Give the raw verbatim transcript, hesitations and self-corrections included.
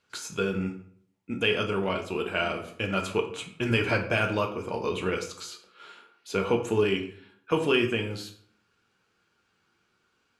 than they otherwise would have, and that's what and they've had bad luck with all those risks. So hopefully hopefully things